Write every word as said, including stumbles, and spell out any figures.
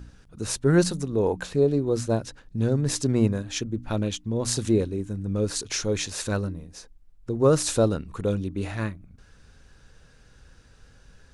But the spirit of the law clearly was that no misdemeanor should be punished more severely than the most atrocious felonies. The worst felon could only be hanged.